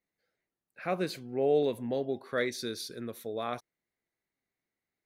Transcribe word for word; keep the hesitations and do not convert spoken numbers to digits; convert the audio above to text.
how this role of mobile crisis in the philosophy